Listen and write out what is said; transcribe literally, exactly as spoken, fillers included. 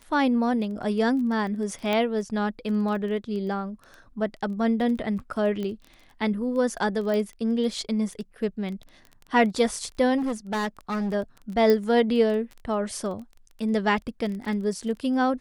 fine morning, a young man whose hair was not immoderately long, but abundant and curly, and who was otherwise English in his equipment, had just turned his back on the Belvedere torso in the Vatican and was looking out